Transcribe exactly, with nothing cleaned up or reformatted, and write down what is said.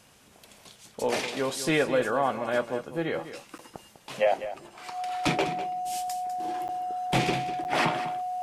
Well, you'll see it later on when I upload the video. Yeah.